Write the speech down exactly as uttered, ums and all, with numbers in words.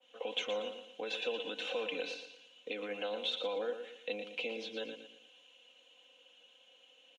Guthrum was filled with Photius, a renowned scholar and kinsman